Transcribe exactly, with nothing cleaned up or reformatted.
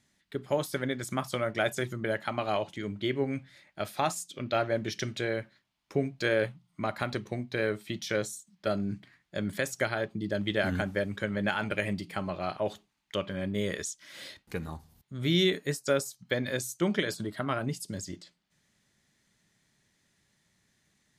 gepostet, wenn ihr das macht, sondern gleichzeitig wird mit der Kamera auch die Umgebung erfasst und da werden bestimmte Punkte, markante Punkte, Features dann ähm, festgehalten, die dann wiedererkannt mhm. werden können, wenn eine andere Handykamera auch dort in der Nähe ist. Genau. Wie ist das, wenn es dunkel ist und die Kamera nichts mehr sieht?